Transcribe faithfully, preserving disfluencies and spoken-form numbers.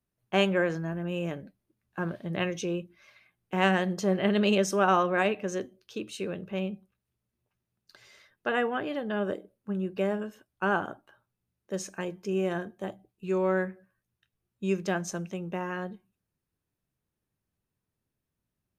Anger is an enemy and, um, an energy and an enemy as well, right? 'Cause it keeps you in pain. But I want you to know that when you give up this idea that you're you've done something bad